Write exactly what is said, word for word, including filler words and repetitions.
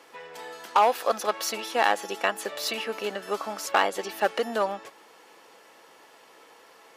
auf unsere Psyche, also die ganze psychogene Wirkungsweise, die Verbindung